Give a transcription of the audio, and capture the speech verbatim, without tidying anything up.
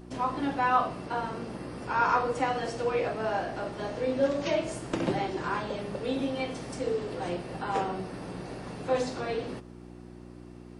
Talking about, um, I, I will tell the story of, a, of the Three Little Pigs, and I am reading it to like um, first grade